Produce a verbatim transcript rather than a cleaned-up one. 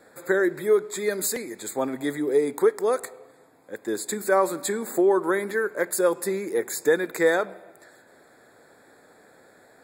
Perry Buick G M C. I just wanted to give you a quick look at this two thousand two Ford Ranger X L T extended cab.